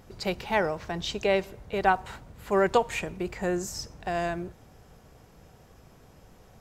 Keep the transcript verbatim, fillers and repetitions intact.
take care of, and she gave it up for adoption because um,